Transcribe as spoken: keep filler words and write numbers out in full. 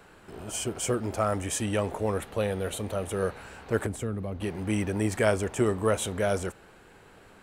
C certain times you see young corners playing there, sometimes they're they're concerned about getting beat, and these guys are two aggressive guys. They're